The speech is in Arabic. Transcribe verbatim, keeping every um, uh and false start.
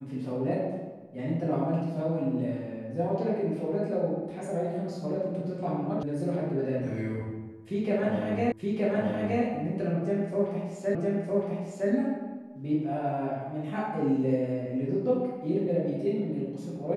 في الفاولات. يعني انت لو عملت فاول، آه، زي ما قلت لك ان الفاولات لو اتحسب عليك خمس فاولات انت بتطلع من الماتش، بينزلوا حد بدالك. ايوه. في كمان اه. حاجه في كمان حاجه ان انت لما بتعمل فاول تحت السله بتعمل فاول تحت السله بيبقى من حق ال- اللي ضدك يرمي رميتين من القوس القريب.